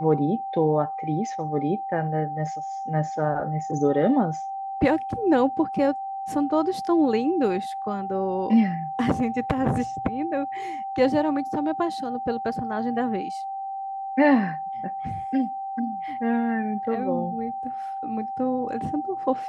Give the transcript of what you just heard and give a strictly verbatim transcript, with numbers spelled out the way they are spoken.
favorito, atriz favorita, né, nessas, nessa, nesses doramas? Pior que não, porque eu- são todos tão lindos quando a gente tá assistindo, que eu geralmente só me apaixono pelo personagem da vez. Ai, muito É bom. muito, muito. Eles são tão fofinhos.